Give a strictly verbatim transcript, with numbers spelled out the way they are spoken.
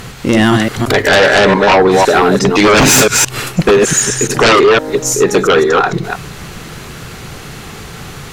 Yeah, like I, I'm always down to do it. It's it's great. It's it's a great time.